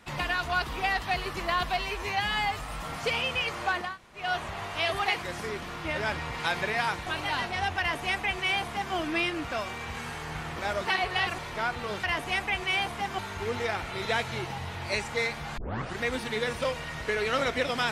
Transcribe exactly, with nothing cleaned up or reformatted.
Nicaragua, qué felicidad, felicidades. Chainis Palacios. Eh, una... que sí. ¿Qué? Oigan, Andrea. Cambiado para siempre en este momento. Claro, Carlos. Para siempre en este momento. Julia, Miyaki, es que primer Miss Universo, pero yo no me lo pierdo más.